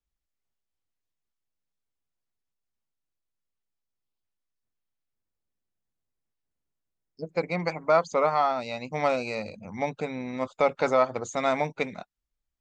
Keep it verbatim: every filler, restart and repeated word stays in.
اكتر جيم بحبها بصراحة، يعني هما ممكن نختار كذا واحدة، بس انا ممكن